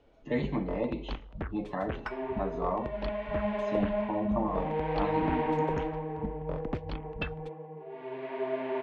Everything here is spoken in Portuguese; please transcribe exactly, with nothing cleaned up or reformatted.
Três mulheres, em tarde casual, se encontram ao ar livre.